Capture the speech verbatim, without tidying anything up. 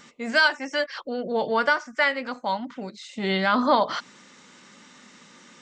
你知道，其实我我我当时在那个黄浦区，然后